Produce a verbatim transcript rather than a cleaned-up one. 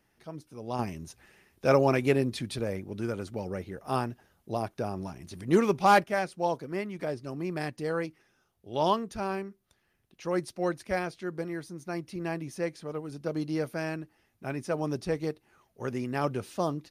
comes to the Lions that I want to get into today. We'll do that as well right here on Locked On Lions. If you're new to the podcast, welcome in. You guys know me, Matt Derry, long-time Detroit sportscaster, been here since nineteen ninety-six, whether it was at W D F N, ninety-seven on The Ticket, or the now defunct